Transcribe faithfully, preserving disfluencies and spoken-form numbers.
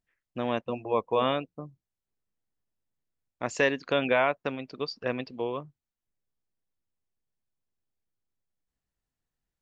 Não é tão boa quanto. A série do Cangaço é muito, gos- é muito boa.